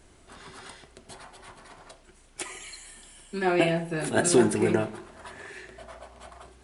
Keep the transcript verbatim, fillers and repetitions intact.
No, he hasn't. That's one's a winner.